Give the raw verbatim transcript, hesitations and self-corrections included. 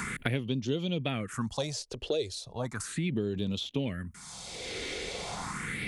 I have been driven about from place to place like a seabird in a storm.